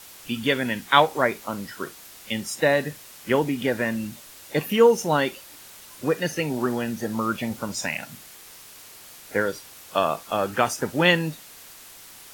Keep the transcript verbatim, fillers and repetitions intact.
be given an outright untruth. Instead, you'll be given... It feels like witnessing ruins emerging from sand. There's a, a gust of wind,